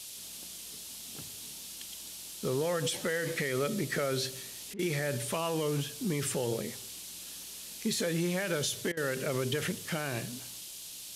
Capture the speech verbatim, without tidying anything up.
The Lord spared Caleb because he had followed me fully. He said he had a spirit of a different kind.